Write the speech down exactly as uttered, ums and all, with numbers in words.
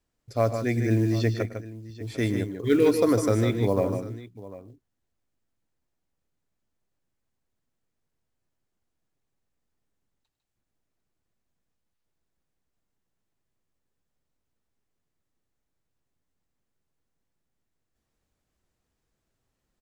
Tatile gidelim diyecek kadar şey yok. Öyle olsa mesela neyi kovalardın?